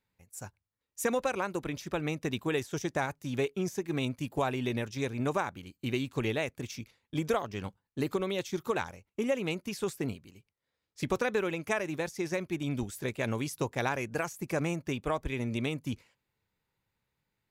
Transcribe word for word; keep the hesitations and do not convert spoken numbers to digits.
Stiamo parlando principalmente di quelle società attive in segmenti quali le energie rinnovabili, i veicoli elettrici, l'idrogeno, l'economia circolare e gli alimenti sostenibili. Si potrebbero elencare diversi esempi di industrie che hanno visto calare drasticamente i propri rendimenti